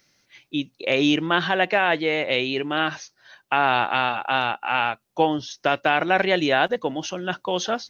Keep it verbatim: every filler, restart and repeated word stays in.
y, e ir más a la calle, e ir más a, a, a, a constatar la realidad de cómo son las cosas